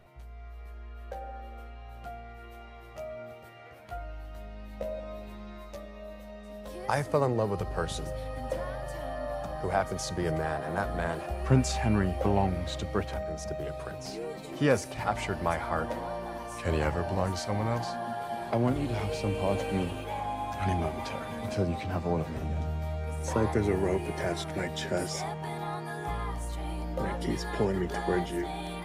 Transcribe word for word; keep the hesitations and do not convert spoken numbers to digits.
I fell in love with a person who happens to be a man, and that man, Prince Henry, belongs to Britain. Happens to be a prince. He has captured my heart. Can he ever belong to someone else? I want you to have some part of me, only momentarily, until you can have all of me again. It's like there's a rope attached to my chest, and it keeps pulling me towards you.